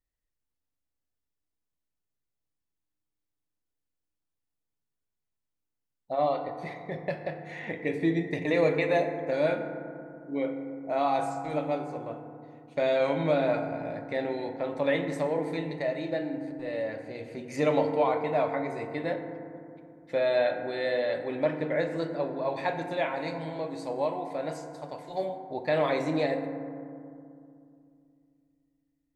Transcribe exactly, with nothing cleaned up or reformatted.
اه كانت في كانت في بنت حلوه كده، تمام. و... اه عسولة خالص والله. فهم كانوا كانوا طالعين بيصوروا فيلم تقريبا في في, في جزيره مقطوعه كده او حاجه زي كده. ف و... والمركب عطلت او او حد طلع عليهم، هم بيصوروا فناس خطفوهم وكانوا عايزين يقتلوا.